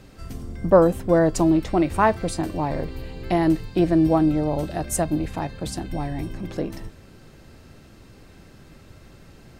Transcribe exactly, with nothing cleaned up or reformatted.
birth where it's only twenty-five percent wired, and even one-year-old at seventy-five percent wiring complete.